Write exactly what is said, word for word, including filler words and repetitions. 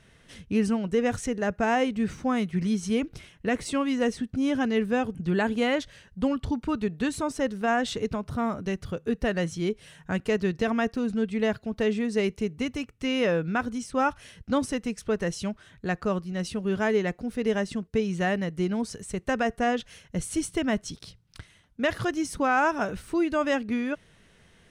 Ils ont déversé de la paille, du foin et du lisier. L'action vise à soutenir un éleveur de l'Ariège dont le troupeau de deux cent sept vaches est en train d'être euthanasié. Un cas de dermatose nodulaire contagieuse a été détecté euh, mardi soir dans cette exploitation. La coordination rurale et la Confédération paysanne dénoncent cet abattage systématique. Mercredi soir, fouille d'envergure.